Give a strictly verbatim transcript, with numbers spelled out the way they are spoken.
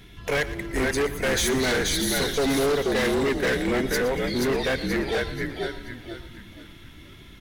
Trek is a freshman sophomore academic at Lunch of New Tech.